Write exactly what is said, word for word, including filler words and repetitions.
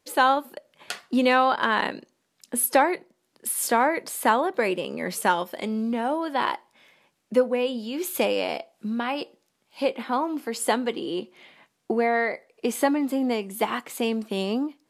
yourself, you know, um, start, start celebrating yourself and know that the way you say it might hit home for somebody where is someone saying the exact same thing